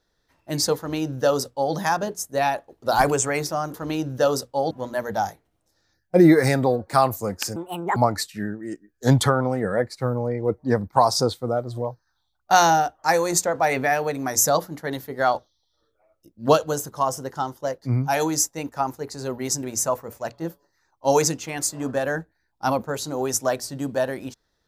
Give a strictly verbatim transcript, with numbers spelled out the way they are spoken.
And so for me, those old habits that, that I was raised on, for me, those old will never die. How do you handle conflicts in, amongst you internally or externally? What, do you have a process for that as well? Uh, I always start by evaluating myself and trying to figure out what was the cause of the conflict. Mm-hmm. I always think conflict is a reason to be self-reflective, always a chance to do better. I'm a person who always likes to do better each